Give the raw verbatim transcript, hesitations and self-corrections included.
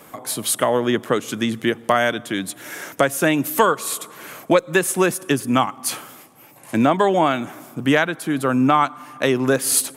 of scholarly approach to these Beatitudes by saying first what this list is not. And number one, the Beatitudes are not a list